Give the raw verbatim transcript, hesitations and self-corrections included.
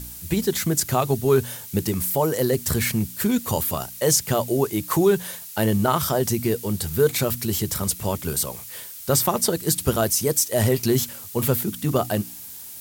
bietet Schmitz Cargo Bull mit dem vollelektrischen Kühlkoffer S K O E-Cool eine nachhaltige und wirtschaftliche Transportlösung. Das Fahrzeug ist bereits jetzt erhältlich und verfügt über ein